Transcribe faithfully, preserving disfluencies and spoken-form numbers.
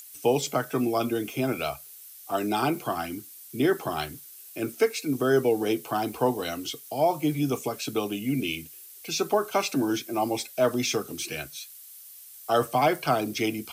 full-spectrum lender in Canada, our non-prime, near-prime, and fixed and variable rate prime programs all give you the flexibility you need to support customers in almost every circumstance. Our five-time J D